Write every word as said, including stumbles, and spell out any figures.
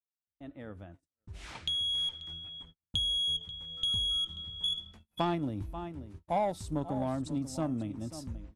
and air vents. Finally, finally, all smoke all alarms smoke need alarms some maintenance. Need some maintenance.